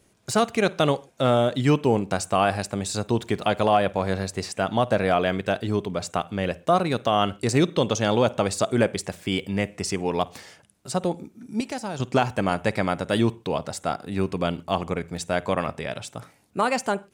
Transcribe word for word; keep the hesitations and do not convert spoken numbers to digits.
Sä oot kirjoittanut äh, jutun tästä aiheesta, missä sä tutkit aika laajapohjaisesti sitä materiaalia, mitä YouTubesta meille tarjotaan, ja se juttu on tosiaan luettavissa yle piste fi nettisivuilla. Satu, mikä sai sut lähtemään tekemään tätä juttua tästä YouTuben algoritmista ja koronatiedosta? Mä oikeastaan